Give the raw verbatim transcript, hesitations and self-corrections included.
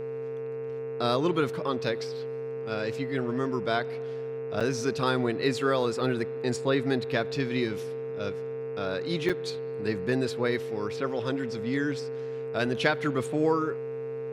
A little bit of context. Uh, if you can remember back, uh, this is a time when Israel is under the enslavement captivity of, of uh, Egypt. They've been this way for several hundreds of years. Uh, in the chapter before,